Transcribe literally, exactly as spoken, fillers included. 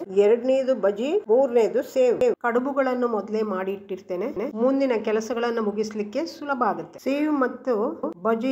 ಎರಡನೇದು ಬಜಿ, ಮೂರನೇದು ಸೇವ್. ಕಡುಬುಗಳನ್ನು ಮೊದಲೇ ಮಾಡಿ ಇಟ್ಟಿರ್ತೇನೆ, ಮುಂದಿನ ಕೆಲಸಗಳನ್ನು ಮುಗಿಸ್ಲಿಕ್ಕೆ ಸುಲಭ ಆಗುತ್ತೆ. ಸೇವ್ ಮತ್ತು ಬಜಿ